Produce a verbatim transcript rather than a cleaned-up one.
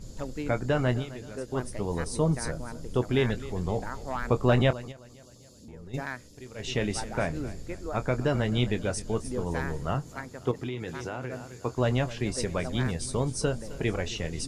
Когда на небе господствовало солнце, то племя Тхунов, поклонявшись, превращались в камень. А когда на небе господствовала луна, то племя Дзары, поклонявшиеся богине солнца, превращались в